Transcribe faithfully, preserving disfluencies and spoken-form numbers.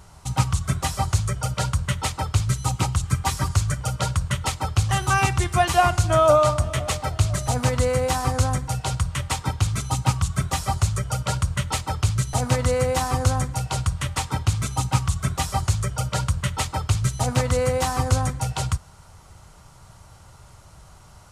And my people don't know. Every day I run. Every day I run. Every day I run.